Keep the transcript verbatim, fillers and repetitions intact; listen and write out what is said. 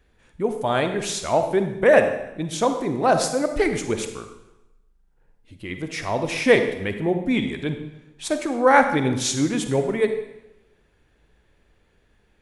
you'll find yourself in bed in something less than a pig's whisper. He gave the child a shake to make him obedient, and such a rattling ensued as nobody had